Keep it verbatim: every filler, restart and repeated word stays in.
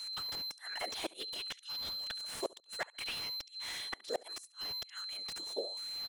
and then he entered a hold of a foot of raggedy Andy and let him slide down into the hole.